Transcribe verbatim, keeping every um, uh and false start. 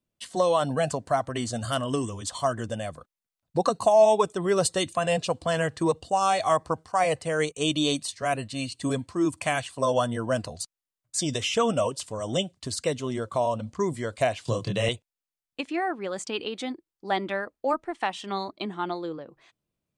flow on rental properties in Honolulu is harder than ever. Book a call with the Real Estate Financial Planner to apply our proprietary eighty-eight strategies to improve cash flow on your rentals. See the show notes for a link to schedule your call and improve your cash flow today. If you're a real estate agent, lender, or professional in Honolulu,